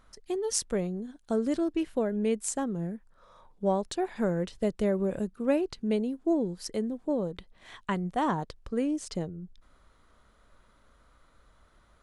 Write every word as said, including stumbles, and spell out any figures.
In the spring, a little before midsummer, Walter heard that there were a great many wolves in the wood, and that pleased him.